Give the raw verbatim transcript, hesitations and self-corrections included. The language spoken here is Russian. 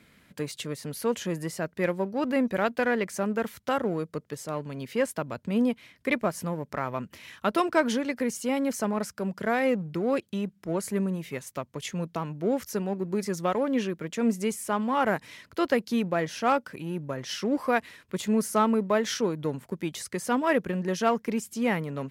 тысяча восемьсот шестьдесят первого года император Александр второй подписал манифест об отмене крепостного права. О том, как жили крестьяне в Самарском крае до и после манифеста, почему тамбовцы могут быть из Воронежа, и причем здесь Самара, кто такие Большак и Большуха, почему самый большой дом в купеческой Самаре принадлежал крестьянину,